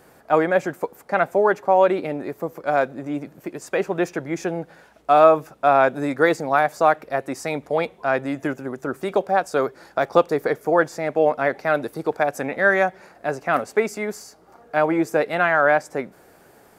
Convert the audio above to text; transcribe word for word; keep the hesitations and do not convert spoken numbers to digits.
Uh, we measured f kind of forage quality and uh, the spatial distribution of uh, the grazing livestock at the same point uh, through, through, through fecal pats. So I clipped a, a forage sample, I counted the fecal pats in an area as a count of space use. Uh, we used the N I R S to